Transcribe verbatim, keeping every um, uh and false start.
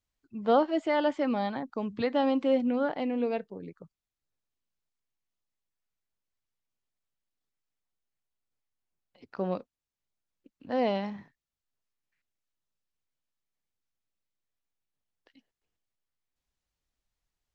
Dos veces a la semana, completamente desnuda en un lugar público. Es como, eh,